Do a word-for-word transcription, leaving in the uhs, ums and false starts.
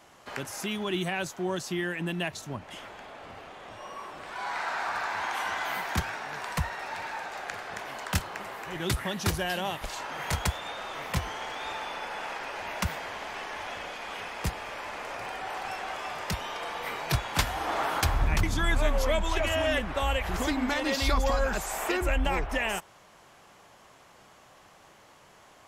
Let's see what he has for us here in the next one. Hey, those punches add up. Frazier is in trouble oh, again. When you thought it couldn't get any worse, it's a knockdown.